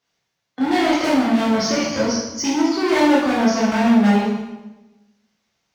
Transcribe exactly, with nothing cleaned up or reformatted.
Una vez terminados estos, siguió estudiando con los hermanos Marist.